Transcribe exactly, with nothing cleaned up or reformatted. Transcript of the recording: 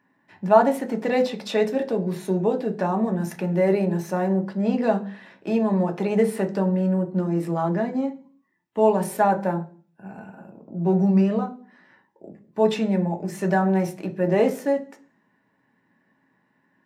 dvadeset trećeg četvrtog u subotu tamo na Skenderiji na sajmu knjiga imamo tridesetminutno izlaganje, pola sata uh, bogumila. Počinjemo u sedamnaest i pedeset.